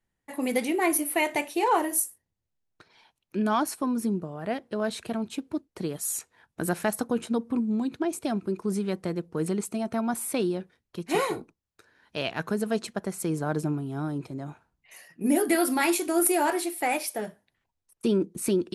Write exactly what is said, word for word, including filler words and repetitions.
comida demais. E foi até que horas? Nós fomos embora, eu acho que eram tipo três. Mas a festa continuou por muito mais tempo, inclusive até depois. Eles têm até uma ceia, que é tipo. É, a coisa vai tipo até seis horas da manhã, entendeu? Meu Deus, mais de doze horas de festa. Sim, sim.